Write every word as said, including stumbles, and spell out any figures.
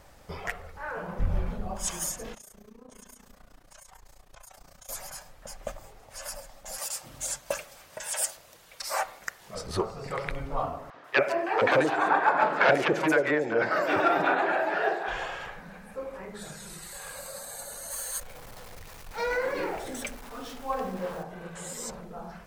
So. Das ist ja schon getan. Ja, da kann ich, kann ich jetzt wieder gehen. Ne?